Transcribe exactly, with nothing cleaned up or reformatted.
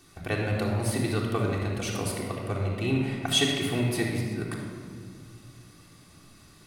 predmetov musí byť zodpovedný tento školský podporný tím a všetky funkcie